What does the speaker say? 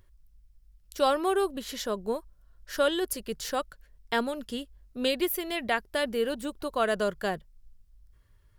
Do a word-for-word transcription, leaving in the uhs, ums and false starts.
চর্মরোগ বিশেষজ্ঞ, শল্যচিকিৎসক, এমনকী মেডিসিনের ডাক্তারদেরও যুক্ত করা দরকার